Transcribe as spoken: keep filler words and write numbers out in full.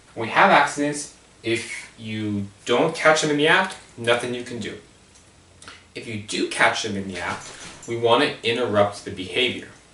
When we have accidents, if you don't catch them in the act, nothing you can do. If you do catch them in the act, we want to interrupt the behavior.